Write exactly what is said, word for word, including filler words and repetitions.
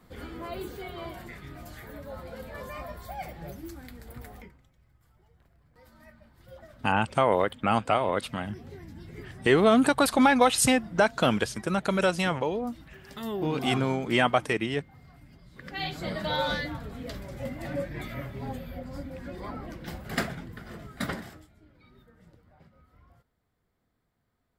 Ah, tá ótimo. Não, tá ótimo, é. Eu, a única coisa que eu mais gosto, assim, é da câmera, assim, tendo uma câmerazinha boa o- e, no, e a bateria.